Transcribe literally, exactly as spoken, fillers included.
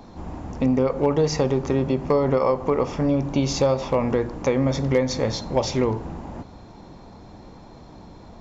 In the older sedentary people, the output of new T cells from the thymus glands was low.